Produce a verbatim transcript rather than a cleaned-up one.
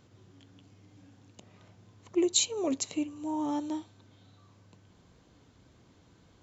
включи мультфильм моана